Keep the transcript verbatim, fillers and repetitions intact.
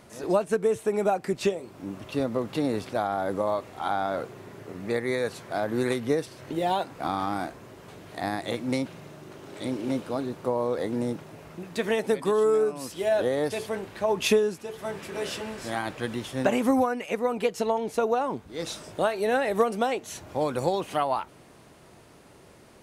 What's the best thing about Kuching? Kuching is uh, got uh, various uh, religious, yeah, uh, uh, ethnic, ethnic, what you call ethnic? Different ethnic groups, yeah, yes. Different cultures, different traditions. Yeah, traditions. But everyone, everyone gets along so well. Yes. Like, you know, everyone's mates. Oh, the whole Sarawak.